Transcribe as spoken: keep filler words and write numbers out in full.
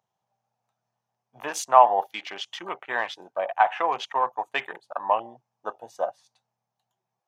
This novel features two appearances by actual historical figures among the possessed.